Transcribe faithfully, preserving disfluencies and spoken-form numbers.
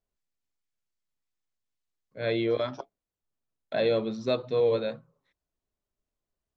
ايوه، ايوه بالظبط هو ده.